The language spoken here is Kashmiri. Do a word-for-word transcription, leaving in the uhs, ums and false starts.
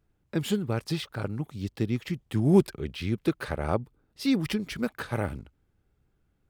أمۍ سنٛد ورزش کرنک یہ طریقہٕ چھ تیُوت عجیب تہٕ خراب ز یہ وٕچھن چھ مےٚ کھران۔